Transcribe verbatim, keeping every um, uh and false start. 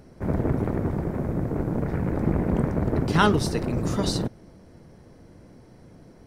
A candlestick encrusted